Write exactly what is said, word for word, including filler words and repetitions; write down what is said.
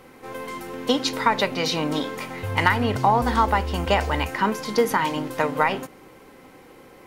Each project is unique, and I need all the help I can get when it comes to designing the right